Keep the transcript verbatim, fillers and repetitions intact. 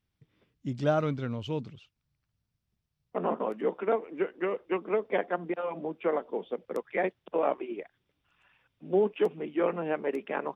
y claro entre nosotros. No, no, no, yo creo, yo, yo, yo creo que ha cambiado mucho la cosa, pero que hay todavía muchos millones de americanos